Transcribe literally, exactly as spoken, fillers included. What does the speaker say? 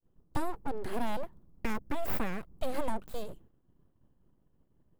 तो उद्धरेल आपैसा इहलोकी.